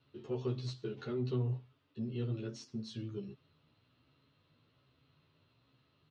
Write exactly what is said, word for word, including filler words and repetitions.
Epoche des Belcanto in ihren letzten Zügen.